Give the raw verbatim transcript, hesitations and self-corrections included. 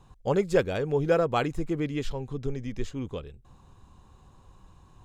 অনেক জায়গায় মহিলারা বাড়ি থেকে বেরিয়ে শঙ্খধ্বনি দিতে শুরু করেন